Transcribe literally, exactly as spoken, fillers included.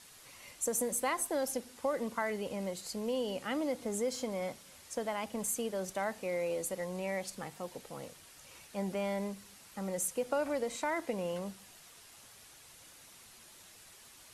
So since that's the most important part of the image to me, I'm going to position it so that I can see those dark areas that are nearest my focal point. And then I'm going to skip over the sharpening